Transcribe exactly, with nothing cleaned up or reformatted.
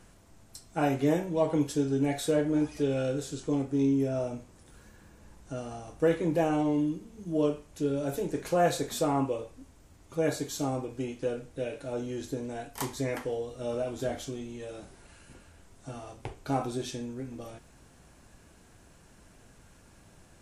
Hi again, welcome to the next segment. Uh, this is going to be uh, uh, breaking down what uh, I think the classic samba, classic samba beat that, that I used in that example. Uh, that was actually uh, uh, composition written by